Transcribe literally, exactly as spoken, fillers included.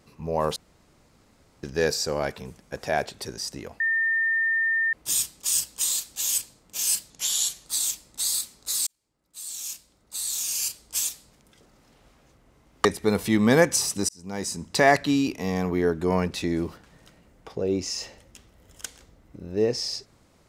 more to this so I can attach it to the steel. It's been a few minutes. This is nice and tacky, and we are going to place this